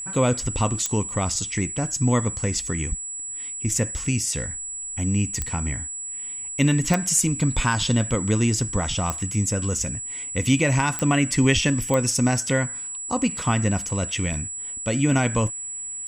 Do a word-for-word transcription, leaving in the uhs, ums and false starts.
Go out to the public school across the street. That's more of a place for you." He said, "Please, sir, I need to come here." In an attempt to seem compassionate, but really as a brush off, the dean said, "Listen, if you get half the money tuition before the semester, I'll be kind enough to let you in. But you and I both..."